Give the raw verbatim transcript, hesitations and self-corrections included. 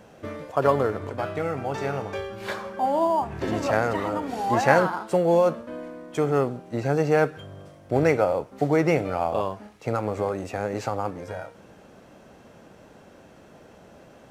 夸张的是什么？就把钉儿磨尖了嘛。哦，以前什么？以前中国就是以前这些不那个不规定，你知道吧？嗯、听他们说，以前一上场比赛，